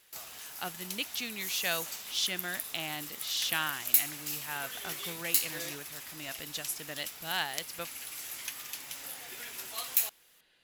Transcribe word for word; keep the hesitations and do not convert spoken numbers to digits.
of the Nick Junior show, Shimmer and Shine. And we have a great interview with her coming up in just a minute. But before